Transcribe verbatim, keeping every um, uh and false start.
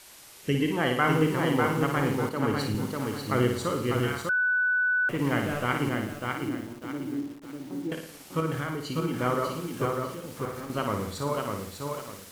Tính đến ngày ba mươi tháng mười một năm hai nghìn không trăm mười chín, bảo hiểm xã hội Việt Nam liên ngành đã hình thành đã hình thành hơn hai mươi chín nghìn lao động ra bảo hiểm xã hội.